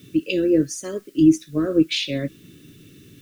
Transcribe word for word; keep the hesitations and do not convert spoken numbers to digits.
the area of South East Warwickshire.